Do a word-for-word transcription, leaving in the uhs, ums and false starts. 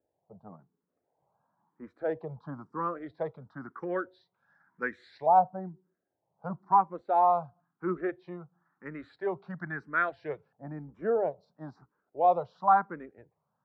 one time. He's taken to the throne. He's taken to the courts. They slap him. Who prophesy? Who hit you? And he's still keeping his mouth shut. And endurance is while they're slapping him.